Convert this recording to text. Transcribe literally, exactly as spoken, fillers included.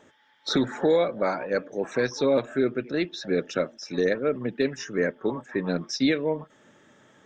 Zuvor war er Professor für Betriebswirtschaftslehre mit dem Schwerpunkt Finanzierung.